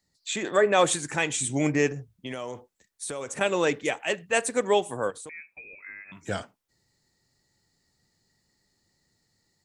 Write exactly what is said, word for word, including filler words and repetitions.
she right now she's kind she's wounded, you know, so it's kind of like, yeah, I, that's a good role for her. So yeah.